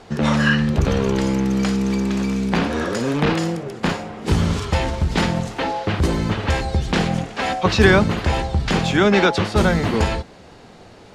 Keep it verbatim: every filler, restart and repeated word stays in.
확실해요? 주연이가 첫사랑인 거